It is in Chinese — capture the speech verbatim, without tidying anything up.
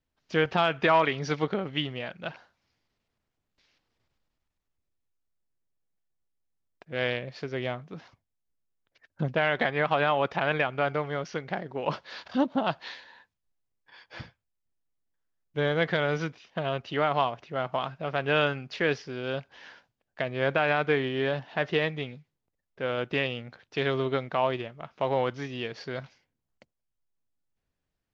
就是它的凋零是不可避免的。对，是这个样子。但是感觉好像我弹了两段都没有盛开过。对，那可能是呃题外话吧，题外话。但反正确实感觉大家对于 happy ending 的电影接受度更高一点吧，包括我自己也是。